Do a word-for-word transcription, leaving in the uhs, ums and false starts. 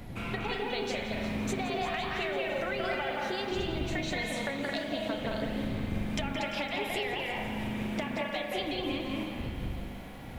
The Pig Adventure. Today I'm here with three of our P H D nutritionists from the A P Company. Doctor Kevin Sears, Doctor Betsy Newton,